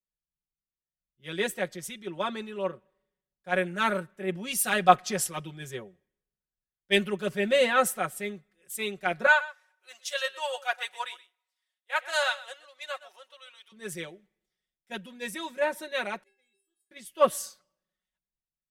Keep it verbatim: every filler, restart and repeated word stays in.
El este accesibil oamenilor care n-ar trebui să aibă acces la Dumnezeu. Pentru că femeia asta se, se încadra în cele două categorii. Iată, în lumina cuvântului lui Dumnezeu, că Dumnezeu vrea să ne arate Hristos